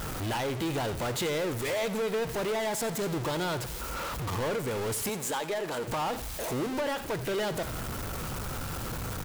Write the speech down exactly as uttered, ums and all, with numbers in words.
लायटी घालपाचे वेगवेगळे पर्याय आसात ह्या दुकानात. घर व्यवस्थित जाग्यार घालपाक खूब बऱ्याक पडटलें आता.